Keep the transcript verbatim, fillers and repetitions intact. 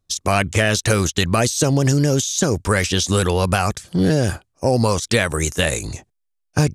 Podcast hosted by someone who knows so precious little about, eh, almost everything. A